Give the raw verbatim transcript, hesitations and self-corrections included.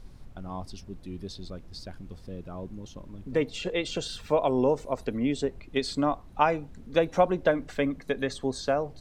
an artist would do this as like the second or third album or something like that? They ch- it's just for a love of the music. It's not. I. They probably don't think that this will sell.